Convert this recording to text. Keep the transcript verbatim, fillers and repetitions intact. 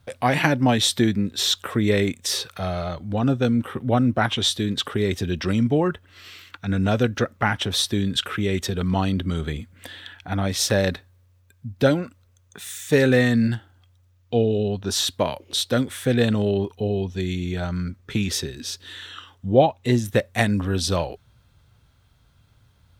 I had my students create, uh, one of them, one batch of students created a dream board, and another dr- batch of students created a mind movie. And I said, don't fill in all the spots. Don't fill in all, all the um, pieces. What is the end result?